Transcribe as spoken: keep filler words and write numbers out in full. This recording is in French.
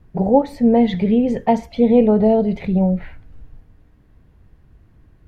Grosses mèches grises aspiraient l'odeur du triomphe.